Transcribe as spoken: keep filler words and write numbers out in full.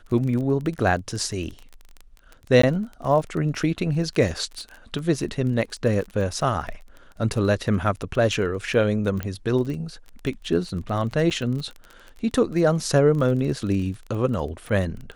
whom you will be glad to see." Then, after entreating his guests to visit him next day at Versailles, and to let him have the pleasure of showing them his buildings, pictures, and plantations, he took the unceremonious leave of an old friend.